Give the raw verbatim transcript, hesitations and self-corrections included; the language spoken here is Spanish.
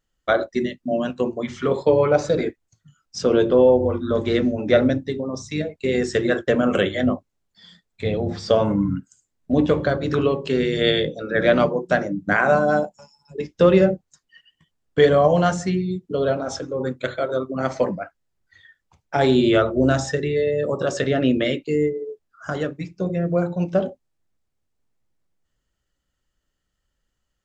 igual tiene momentos muy flojos la serie, sobre todo por lo que es mundialmente conocida, que sería el tema del relleno, que uf, son muchos capítulos que en realidad no aportan en nada a la historia, pero aún así logran hacerlo de encajar de alguna forma. ¿Hay alguna serie, otra serie anime que hayas visto que me puedas contar?